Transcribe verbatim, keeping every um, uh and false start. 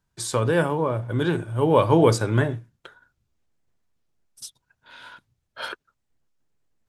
السعودية، هو أمير، هو هو سلمان.